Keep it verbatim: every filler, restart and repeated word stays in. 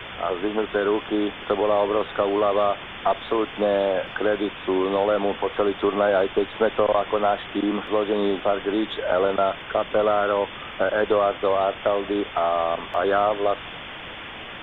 a zdvihnuté ruky, to bola obrovská úľava. Absolútne kredit sú Nolému po celý turnaj, aj keď sme to ako náš tým zložení Park Ridge, Elena Capellaro, Eduardo Artaldi a, a ja vlastne